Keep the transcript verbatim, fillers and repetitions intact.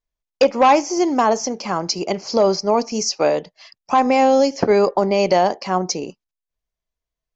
It rises in Madison County and flows northeastward, primarily through Oneida County.